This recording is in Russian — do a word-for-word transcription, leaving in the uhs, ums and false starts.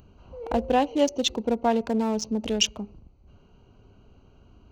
отправь весточку пропали каналы смотрешка